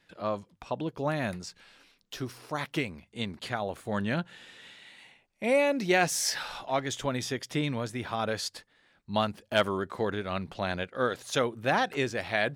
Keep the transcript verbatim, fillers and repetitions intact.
of public lands to fracking in California. And yes, August twenty sixteen was the hottest month ever recorded on planet Earth. So that is ahead.